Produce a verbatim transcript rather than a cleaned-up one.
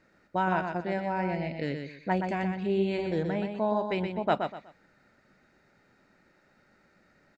ว่า เขาเรียกว่ายังไงเอ่ย รายการเพลง หรือไม่ก็เป็นพวกแบบ